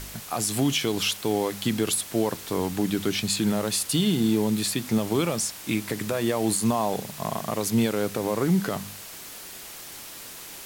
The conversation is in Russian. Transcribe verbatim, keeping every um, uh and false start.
озвучил, что киберспорт будет очень сильно расти, и он действительно вырос. И когда я узнал размеры этого рынка,